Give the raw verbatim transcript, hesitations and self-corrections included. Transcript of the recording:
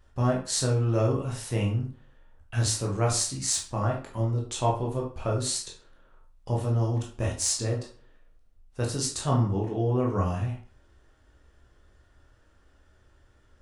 spike so low a thing as the rusty spike on the top of a post of an old bedstead that has tumbled all awry?